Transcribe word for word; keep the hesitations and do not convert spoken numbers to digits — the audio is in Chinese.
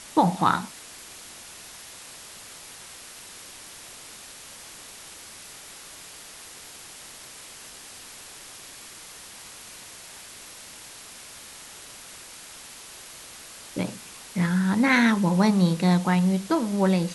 凤凰。对，然后那我问你一个关于动物类